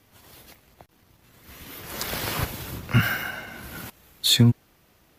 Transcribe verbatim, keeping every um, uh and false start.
清。